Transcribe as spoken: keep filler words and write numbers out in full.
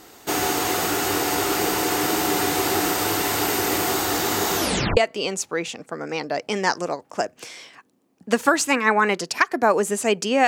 Get the inspiration from Amanda in that little clip. The first thing I wanted to talk about was this idea